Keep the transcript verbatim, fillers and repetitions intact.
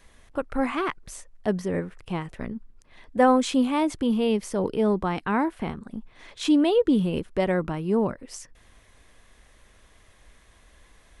"But perhaps," observed Catherine, "though she has behaved so ill by our family, she may behave better by yours."